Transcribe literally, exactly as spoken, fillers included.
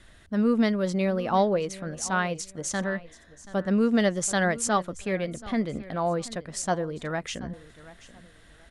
The movement was nearly always from the sides to the center, but the movement of the center itself appeared independent and always took a southerly direction.